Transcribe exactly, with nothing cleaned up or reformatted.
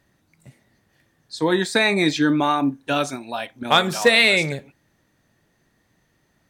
So what you're saying is your mom doesn't like million I'm saying listing.